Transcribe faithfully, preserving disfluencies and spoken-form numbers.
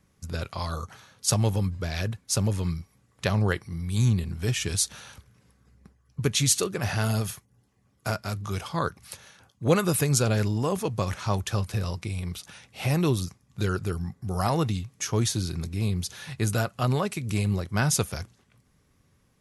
that are, some of them bad, some of them downright mean and vicious, but she's still going to have a, a good heart. One of the things that I love about how Telltale Games handles their their morality choices in the games is that unlike a game like Mass Effect,